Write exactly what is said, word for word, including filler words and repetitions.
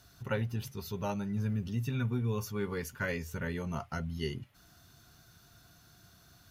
Правительство Судана незамедлительно вывело свои войска из района Абьей.